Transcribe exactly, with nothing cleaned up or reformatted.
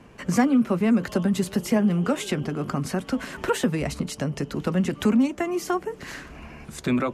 Zanim powiemy, kto będzie specjalnym gościem tego koncertu, proszę wyjaśnić ten tytuł. To będzie turniej tenisowy? W tym roku